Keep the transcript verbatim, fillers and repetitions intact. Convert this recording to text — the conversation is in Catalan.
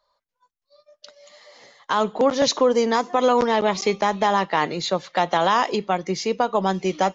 El curs és coordinat per la Universitat d'Alacant i Softcatalà hi participa com a entitat federativa.